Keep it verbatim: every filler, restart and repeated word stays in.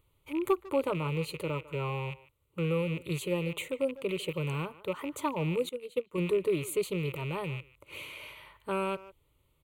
생각보다 많으시더라고요. 물론 이 시간이 출근길이시거나 또 한창 업무 중이신 분들도 있으십니다만, 아,